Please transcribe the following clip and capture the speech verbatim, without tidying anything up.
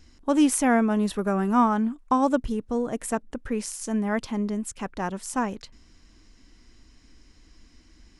While these ceremonies were going on, all the people except the priests and their attendants kept out of sight.